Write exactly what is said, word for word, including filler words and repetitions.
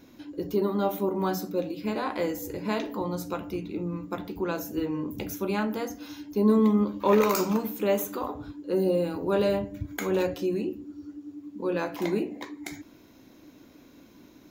Tiene una fórmula súper ligera, es gel con unas partículas exfoliantes, tiene un olor muy fresco, eh, huele, huele a kiwi, huele a kiwi.